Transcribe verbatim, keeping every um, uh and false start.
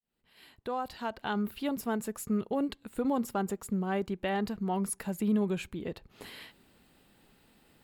Dort hat am vierundzwanzigsten und fünfundzwanzigsten Mai die Band Monks Casino gespielt.